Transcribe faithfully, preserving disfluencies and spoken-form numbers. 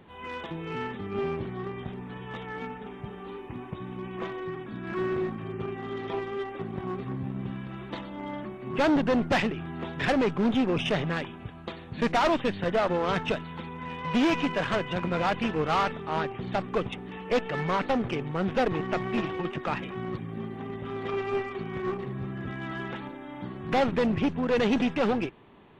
चंद दिन पहले घर में गूंजी वो शहनाई, सितारों से सजा वो आंचल, दिए की तरह जगमगाती वो रात। आज सब कुछ एक मातम के मंजर में तब्दील हो चुका है। दस दिन भी पूरे नहीं बीते होंगे